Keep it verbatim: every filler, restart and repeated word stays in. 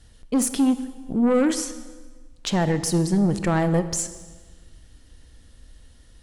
"Is Keith worse?" chattered Susan with dry lips.